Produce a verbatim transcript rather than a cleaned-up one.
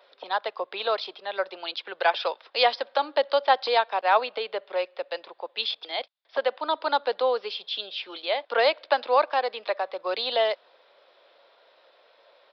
destinate copiilor și tinerilor din municipiul Brașov. Îi așteptăm pe toți aceia care au idei de proiecte pentru copii și tineri să depună până pe douăzeci și cinci iulie proiect pentru oricare dintre categoriile